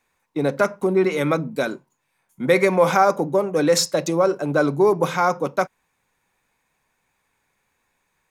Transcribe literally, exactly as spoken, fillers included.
ina takkodiri e maggal mbege mo haa ko gonɗo lestatiwal ngal goo bo haa ko tak